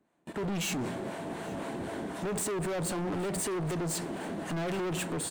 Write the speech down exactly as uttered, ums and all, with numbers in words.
to the issue. Let's say if you are some, let's say if there is an idle person